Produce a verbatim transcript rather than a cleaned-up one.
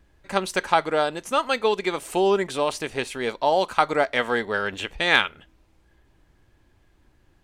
When it comes to Kagura, and it's not my goal to give a full and exhaustive history of all Kagura everywhere in Japan.